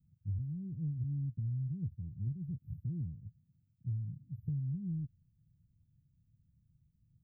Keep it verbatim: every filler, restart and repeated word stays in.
Why are we buying real estate? What is it for? Um, for me,